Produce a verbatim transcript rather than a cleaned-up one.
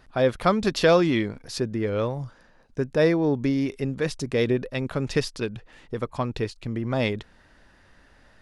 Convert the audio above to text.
"I have come to tell you," said the Earl, "that they will be investigated and contested, if a contest can be made."